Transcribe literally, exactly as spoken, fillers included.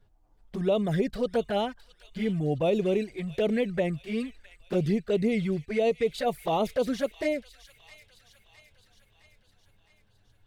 तुला माहित होतं का की मोबाईलवरील इंटरनेट बँकिंग कधीकधी यू.पी.आय. पेक्षा फास्ट असू शकते?